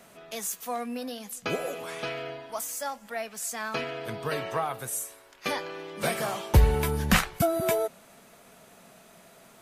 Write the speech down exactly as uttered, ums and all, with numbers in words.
It's four minutes. Woo. What's up, Brave Sound? And Brave Bravas. Let go.